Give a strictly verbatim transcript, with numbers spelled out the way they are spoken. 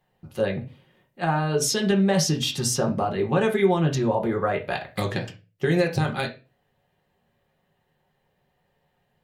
thing. Uh, send a message to somebody. Whatever you want to do, I'll be right back. Okay. During that time, I...